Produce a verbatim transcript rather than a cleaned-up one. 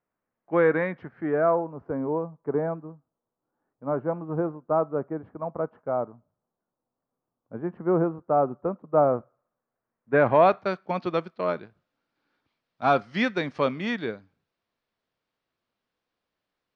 coerente e fiel no Senhor, crendo, e nós vemos o resultado daqueles que não praticaram. A gente vê o resultado tanto da derrota quanto da vitória. A vida em família